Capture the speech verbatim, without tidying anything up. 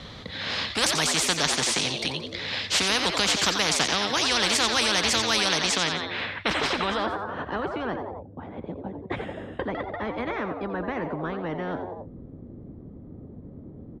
Because my sister does the same thing. She very vocal, she come back and it's like, oh, why you all like this one? Why you all like this one? Why you all like this one? And she goes off. I always feel like, why like that one? Like, I, and then I'm in my bed, like, mind whether